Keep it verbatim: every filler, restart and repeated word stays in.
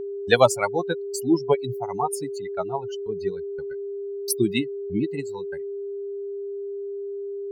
Для вас работает служба информации телеканала «Что делать ТВ». В студии Дмитрий Золотарев.